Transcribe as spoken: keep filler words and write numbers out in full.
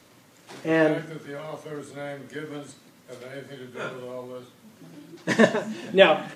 And the fact that the author's name, Gibbons, have anything to do with all this? Now,